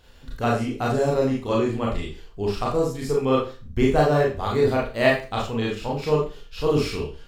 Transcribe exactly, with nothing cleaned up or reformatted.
কাজী Azhar Ali college মাঠে ও সাতাশ December বেতাগায় Bagerhat এক আসনের সংসদ সদস্য